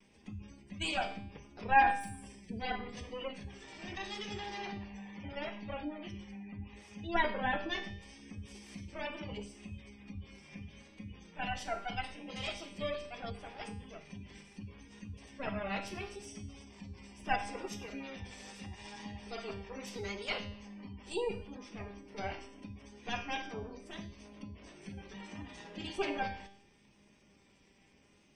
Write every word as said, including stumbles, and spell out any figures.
Вперед. Раз, два, четыре. Прогнулись. И обратно. Прогнулись. Хорошо. Пока что передача. Сделайте, пожалуйста, нос вперед. Поворачивайтесь. Ставьте ручки. Потом ручки наверх. И ручка вправо. Как наклонится. Перед тем, как